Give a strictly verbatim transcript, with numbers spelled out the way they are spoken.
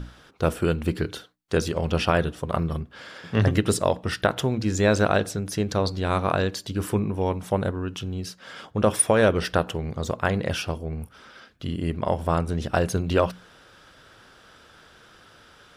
dafür entwickelt, der sich auch unterscheidet von anderen. Mhm. Dann gibt es auch Bestattungen, die sehr, sehr alt sind, zehntausend Jahre alt, die gefunden wurden von Aborigines. Und auch Feuerbestattungen, also Einäscherungen, die eben auch wahnsinnig alt sind, die auch